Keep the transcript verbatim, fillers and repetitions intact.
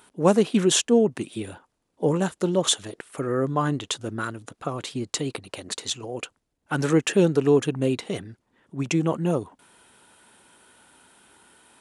Whether he restored the ear, or left the loss of it for a reminder to the man of the part he had taken against his Lord, and the return the Lord had made him, we do not know.